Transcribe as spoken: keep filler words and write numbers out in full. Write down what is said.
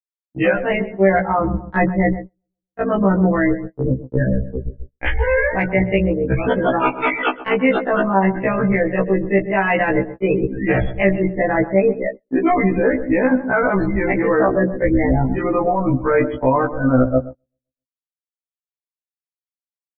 Yeah. A place where um I've had some of our more like that thing that we talked about. I did some uh, show here that was that died on its feet. Yes. As we said, I saved it. You know you did, yeah. I, I mean, you, I you were, let's bring that up. You were the one bright spark and a, a